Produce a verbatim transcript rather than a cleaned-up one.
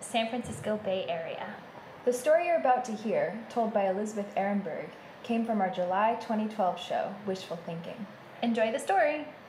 San Francisco Bay Area. The story you're about to hear, told by Elizabeth Ehrenberg, came from our July twenty twelve show, Wishful Thinking. Enjoy the story!